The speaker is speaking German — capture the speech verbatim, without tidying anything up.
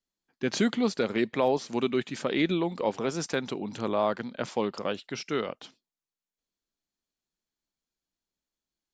Der Zyklus der Reblaus wurde durch die Veredelung auf resistente Unterlagen erfolgreich gestört.